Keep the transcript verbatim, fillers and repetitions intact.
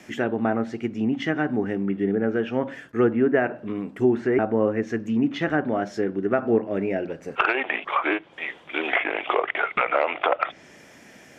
بیشتر با مناسک دینی چقدر مهم میدونی؟ به نظر شما رادیو در توسعه مباحث دینی چقدر مؤثر بوده و قرآنی البته؟ خیلی خیلی نمیشه انکار کردن. هم